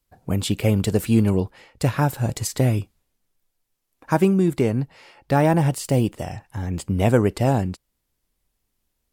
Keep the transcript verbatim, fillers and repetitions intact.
when she came to the funeral, to have her to stay. Having moved in, Diana had stayed there and never returned.